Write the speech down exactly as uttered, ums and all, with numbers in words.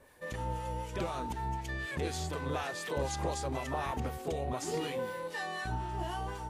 Done. It's them last thoughts crossing my mind before my sleep.